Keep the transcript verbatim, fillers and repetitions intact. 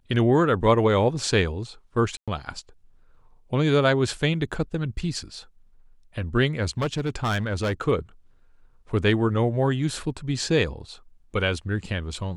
In a word, I brought away all the sails, first and last, only that I was fain to cut them in pieces, and bring as much at a time as I could, for they were no more useful to be sails, but as mere canvas only.